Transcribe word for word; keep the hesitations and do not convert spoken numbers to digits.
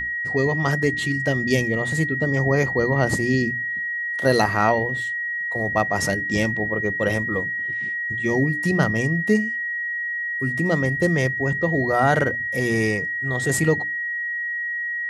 juegos más de chill también. Yo no sé si tú también juegues juegos así relajados, como para pasar el tiempo, porque por ejemplo, yo últimamente, últimamente me he puesto a jugar, eh, no sé si lo